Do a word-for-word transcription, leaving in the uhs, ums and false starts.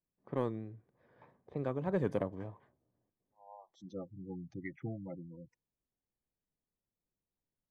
그런 생각을 하게 되더라고요. 진짜 방금 되게 좋은 말인 것 같아요.